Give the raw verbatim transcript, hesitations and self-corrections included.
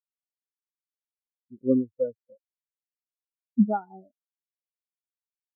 One of the first. Right.